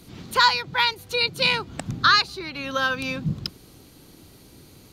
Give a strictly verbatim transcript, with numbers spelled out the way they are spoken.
Tell your friends too, too. I sure do love you.